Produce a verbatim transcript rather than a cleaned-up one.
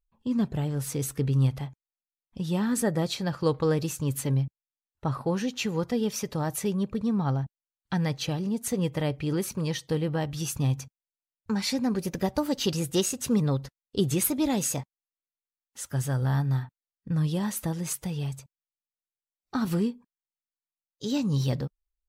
и направился из кабинета. Я озадаченно хлопала ресницами. Похоже, чего-то я в ситуации не понимала, а начальница не торопилась мне что-либо объяснять. «Машина будет готова через десять минут. Иди собирайся», — сказала она, но я осталась стоять. «А вы?» «Я не еду.